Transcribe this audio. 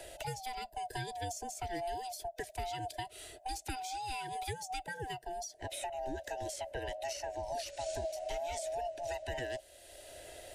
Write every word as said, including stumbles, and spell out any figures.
Place de la Concorde, Vincent Serrano, ils sont partagés entre nostalgie et ambiance départ en vacances. Absolument, commencez par la deux chevaux rouges pétantes d'Agnès, vous ne pouvez pas le